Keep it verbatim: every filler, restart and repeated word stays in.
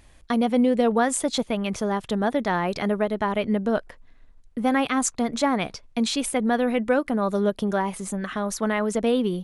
I never knew there was such a thing until after Mother died and I read about it in a book. Then I asked Aunt Janet, and she said Mother had broken all the looking glasses in the house when I was a baby.